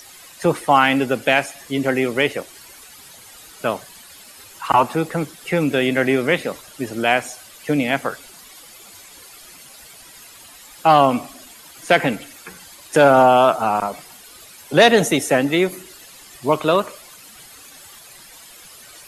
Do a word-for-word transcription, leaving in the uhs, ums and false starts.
to find the best interleave ratio. So how to tune the interleave ratio with less tuning effort. Um, second, the uh, latency sensitive workload